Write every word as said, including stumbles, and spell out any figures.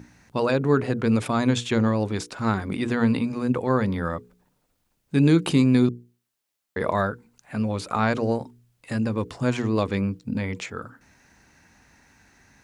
while Edward had been the finest general of his time, either in England or in Europe. The new king knew art and was idle and of a pleasure-loving nature.